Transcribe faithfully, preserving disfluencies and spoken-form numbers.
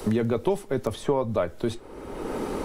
Я готов это все отдать. То есть